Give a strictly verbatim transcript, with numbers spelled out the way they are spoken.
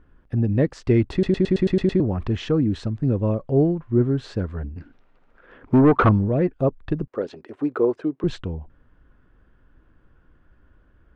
And the next day too, I want to show you something of our old River Severn. We will come right up to the present if we go through Bristol.